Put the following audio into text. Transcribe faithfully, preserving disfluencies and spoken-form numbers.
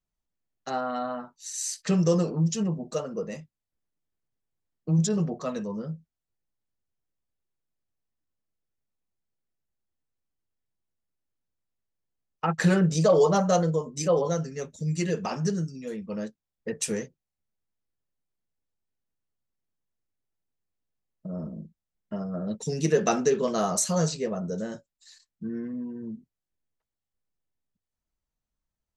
아, 그럼 너는 우주는 못 가는 거네? 우주는 못 가네, 너는? 아, 그럼 네가 원한다는 건 네가 원하는 능력, 공기를 만드는 능력인 거네, 애초에. 어, 어, 공기를 만들거나 사라지게 만드는. 음,